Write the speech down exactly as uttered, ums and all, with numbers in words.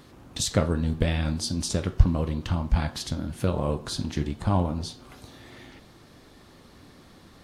discover new bands instead of promoting Tom Paxton and Phil Ochs and Judy Collins.